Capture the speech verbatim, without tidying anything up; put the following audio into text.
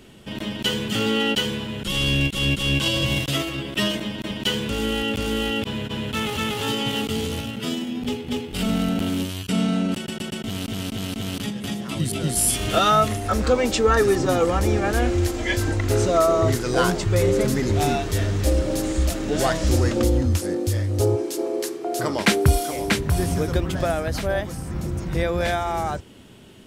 Um, I'm coming to ride with uh, Ronnie Renner. Okay. So, I don't need to pay anything. Really uh, yeah. Watch the way we use it. Yeah. Come on, come on. Welcome to Polaris Raceway. Here we are.